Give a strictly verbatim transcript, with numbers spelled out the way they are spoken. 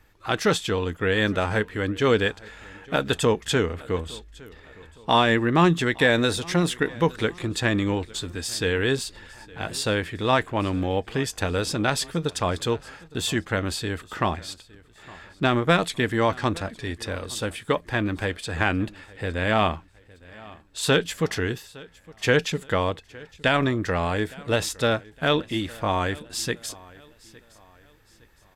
I trust you'll agree, and I hope you enjoyed it. Uh, the talk too, of course. I remind you again, there's a transcript booklet containing all of this series, uh, so if you'd like one or more, please tell us and ask for the title, The Supremacy of Christ. Now I'm about to give you our contact details, so if you've got pen and paper to hand, here they are. Search for Truth, Church of God, Downing Drive, Leicester, L E five six